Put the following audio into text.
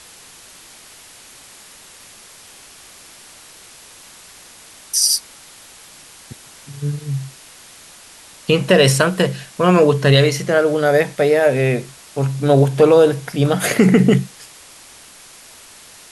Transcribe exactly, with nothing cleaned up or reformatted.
Qué interesante. Bueno, me gustaría visitar alguna vez para allá. Eh, porque me gustó lo del clima.